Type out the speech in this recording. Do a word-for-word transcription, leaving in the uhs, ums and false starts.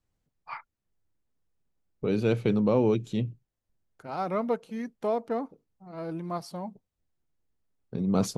Pois é, foi no baú aqui. Caramba, que top, ó. A animação. A animação